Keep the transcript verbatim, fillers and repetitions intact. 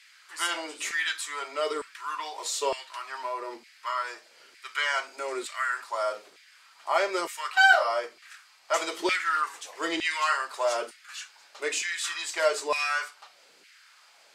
been treated to another brutal assault on your modem by the band known as Ironclad. I am the fucking guy having the pleasure of bringing you Ironclad. Make sure you see these guys live.